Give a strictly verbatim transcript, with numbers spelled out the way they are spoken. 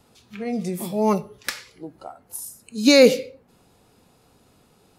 Bring the phone. Look at. Yay.